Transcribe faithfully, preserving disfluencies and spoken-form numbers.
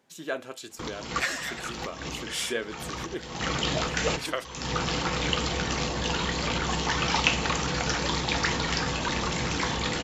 richtig untouchy zu werden. Ich finde es super. Ich finde es sehr witzig. Ich war